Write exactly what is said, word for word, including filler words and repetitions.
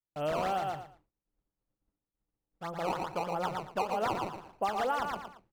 เออปังปะล่ะปังปะล่ะปังปะล่ะปังปะล่ะ